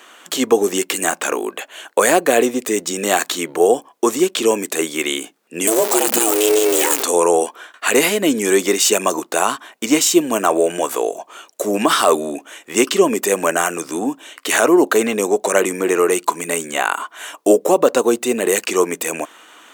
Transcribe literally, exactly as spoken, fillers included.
Kimbo gũthiĩ Kenyatta Road. Oya ngari thitĩnji-inĩ ya Kimbo ũthiĩ kilomita igĩrĩ. Nĩ ũgũkora taũni nini ya Toro, harĩa hena inyuĩro igĩrĩ cia maguta iria ciĩ mwena wa ũmotho. Kuma hau thiĩ kilomita ĩmwe na nuthu, kĩharũrũka-inĩ nĩ ũgũkora riumĩrĩro rĩa ikũmi na inya. Ũkwambata gwa itĩna rĩa kilomita ĩmwe.